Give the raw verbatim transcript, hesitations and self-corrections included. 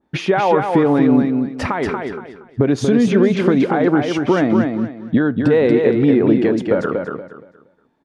shower, shower feeling, feeling tired. tired. But as but soon as, as you reach for the Irish Spring, Spring, your day, day immediately gets, gets better. better.